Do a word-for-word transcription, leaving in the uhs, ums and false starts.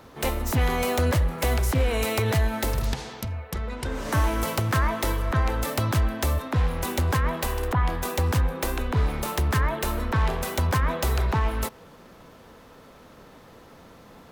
Качаю, на качелях. Ай, ай, ай. Ай, ай. Ай, ай, ай, ай.